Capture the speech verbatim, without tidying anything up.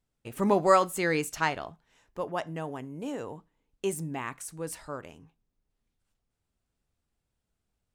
from a World Series title. But what no one knew is Max was hurting.